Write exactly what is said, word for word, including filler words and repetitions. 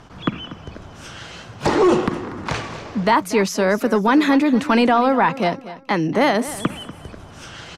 That's your serve with a one hundred twenty dollar racket. And this